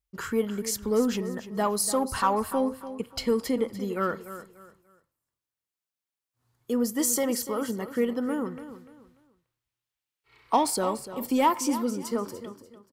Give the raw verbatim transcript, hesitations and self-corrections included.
created an explosion that was so powerful it tilted the Earth. It was this same explosion that created the moon. Also, if the axis wasn't tilted,